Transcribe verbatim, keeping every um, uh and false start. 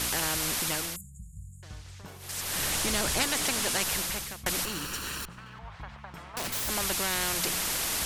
um, you know, you know, anything that they can pick up and eat. Them on the ground.